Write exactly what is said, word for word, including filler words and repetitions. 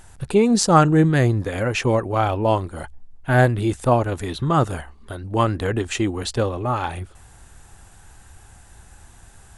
The king's son remained there a short while longer, and he thought of his mother, and wondered if she were still alive.